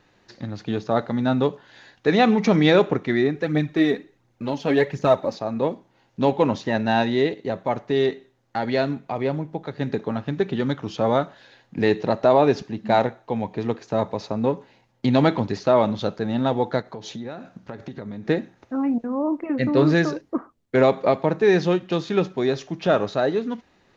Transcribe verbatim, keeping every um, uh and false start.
en los que yo estaba caminando, tenían mucho miedo porque evidentemente no sabía qué estaba pasando, no conocía a nadie y aparte había, había muy poca gente. Con la gente que yo me cruzaba le trataba de explicar como qué es lo que estaba pasando y no me contestaban, o sea, tenían la boca cocida prácticamente. Ay, no, qué Entonces, susto. pero a- aparte de eso, yo sí los podía escuchar, o sea, ellos no